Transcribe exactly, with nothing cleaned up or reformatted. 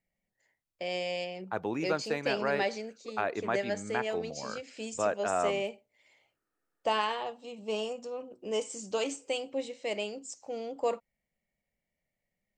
Eh, I believe eu I'm te saying that entendo, right. imagino que Uh, it que might be deva ser realmente Macklemore, difícil but, um você tá vivendo nesses dois tempos diferentes com um corpo